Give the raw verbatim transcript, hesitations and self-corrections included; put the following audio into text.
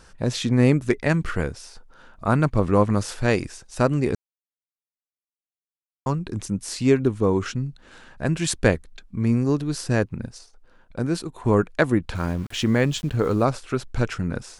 As she named the Empress, Anna Pavlovna's face suddenly assumed in sincere devotion and respect mingled with sadness, and this occurred every time she mentioned her illustrious patroness,